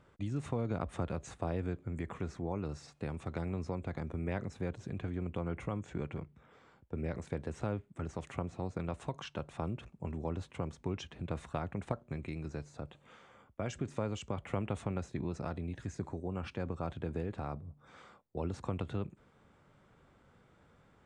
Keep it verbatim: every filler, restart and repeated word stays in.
Diese Folge Abfahrt A zwei widmen wir Chris Wallace, der am vergangenen Sonntag ein bemerkenswertes Interview mit Donald Trump führte. Bemerkenswert deshalb, weil es auf Trumps Haussender Fox stattfand und Wallace Trumps Bullshit hinterfragt und Fakten entgegengesetzt hat. Beispielsweise sprach Trump davon, dass die U S A die niedrigste Corona-Sterberate der Welt habe. Wallace konterte: